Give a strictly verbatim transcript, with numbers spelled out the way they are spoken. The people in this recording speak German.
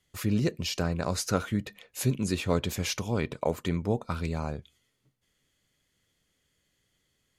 Die profilierten Steine aus Trachyt finden sich heute verstreut auf dem Burgareal.